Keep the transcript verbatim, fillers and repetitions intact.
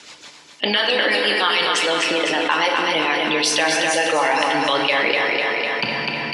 Another early mine was located at Aidmenar near Stara Zagora in Bulgaria.